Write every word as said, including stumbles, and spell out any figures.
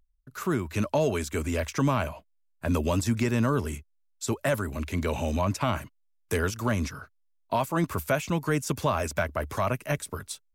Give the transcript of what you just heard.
crew can always go the extra mile, and the ones who get in early so everyone can go home on time. There's Grainger, offering professional-grade supplies backed by product experts